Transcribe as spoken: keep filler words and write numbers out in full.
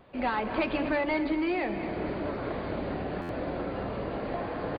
I'd take him for an engineer.